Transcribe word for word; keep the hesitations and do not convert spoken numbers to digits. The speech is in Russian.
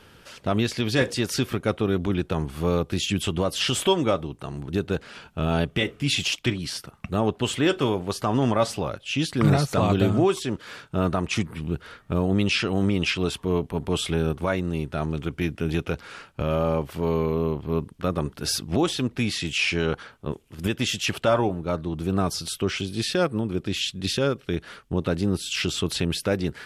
Там, если взять те цифры, которые были там в тысяча девятьсот двадцать шестом году, там где-то э, пять тысяч триста. Да, вот после этого в основном росла численность, росла, там были да. восемь, э, там чуть э, уменьш, уменьшилась по, по, после войны, там это где-то э, в, да, там восемь тысяч, э, в две тысячи втором году двенадцать тысяч сто шестьдесят, ну, две тысячи десятый, вот одиннадцать тысяч шестьсот семьдесят один.